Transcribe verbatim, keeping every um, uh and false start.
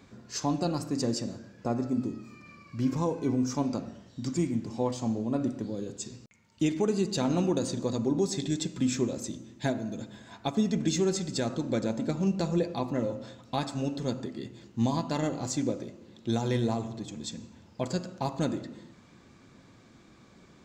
সন্তান আসতে চাইছে না তাদের কিন্তু বিবাহ এবং সন্তান দুটোই কিন্তু হওয়ার সম্ভাবনা দেখতে পাওয়া যাচ্ছে। এরপরে যে চার নম্বর রাশির কথা বলবো সেটি হচ্ছে বৃষ রাশি। হ্যাঁ বন্ধুরা, আপনি যদি বৃষ রাশির জাতক বা জাতিকা হন তাহলে আপনারাও আজ মধ্যরাত থেকে মা তারার আশীর্বাদে লালে লাল হতে চলেছেন। অর্থাৎ আপনাদের